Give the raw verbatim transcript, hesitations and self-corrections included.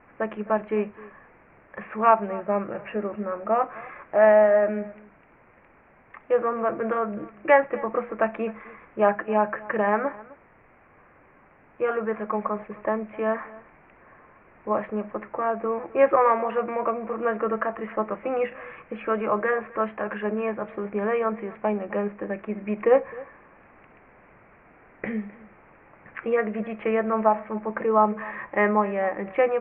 z takich bardziej sławnych Wam przyrównam go. Jest on gęsty, po prostu taki jak, jak krem. Ja lubię taką konsystencję właśnie podkładu. Jest ona, może mogłabym porównać go do Catrice Photo Finish, jeśli chodzi o gęstość, także nie jest absolutnie lejący, jest fajny, gęsty, taki zbity. I jak widzicie, jedną warstwą pokryłam moje cienie